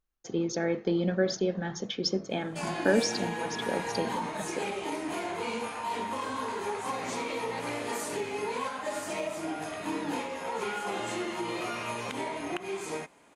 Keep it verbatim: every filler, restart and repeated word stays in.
universities are the University of Massachusetts Amherst and Westfield State University.